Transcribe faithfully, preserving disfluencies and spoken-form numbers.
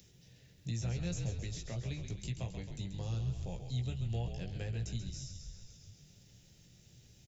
Designers have been struggling to keep up with demand for even more amenities.